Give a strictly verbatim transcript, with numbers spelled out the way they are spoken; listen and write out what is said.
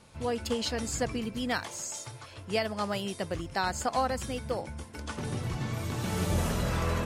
exploitation sa Pilipinas. Yan ang mga mainit na balita sa oras na ito.